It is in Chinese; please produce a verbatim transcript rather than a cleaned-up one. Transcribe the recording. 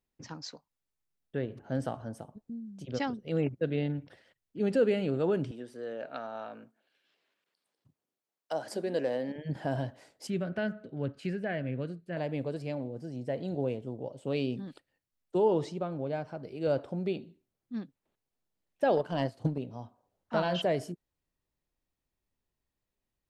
场所。对，很少很少，嗯，基本不是，因为这边，因为这边有个问题就是，呃，呃，这边的人，呵呵西方，但我其实在美国在来美国之前，我自己在英国也住过，所以嗯所有西方国家它的一个通病，嗯，在我看来是通病啊，当啊，然在西。